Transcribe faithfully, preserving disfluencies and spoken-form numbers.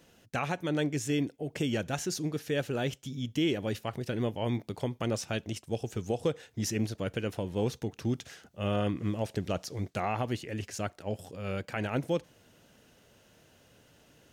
da hat man dann gesehen, okay, ja, das ist ungefähr vielleicht die Idee, aber ich frage mich dann immer, warum bekommt man das halt nicht Woche für Woche, wie es eben zum Beispiel der V fünf Wolfsburg tut, ähm, auf dem Platz. Und da habe ich ehrlich gesagt auch äh, keine Antwort.